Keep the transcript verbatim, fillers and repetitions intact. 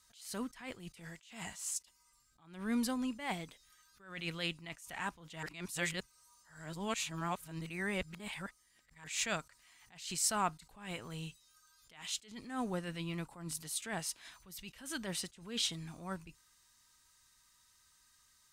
so tightly to her chest. On the room's only bed, Rarity laid next to Applejack, her shook as she sobbed quietly. Dash didn't know whether the unicorn's distress was because of their situation or because